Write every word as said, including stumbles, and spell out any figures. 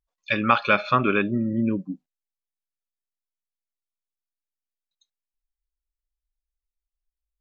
Elle marque la fin de la ligne Minobu.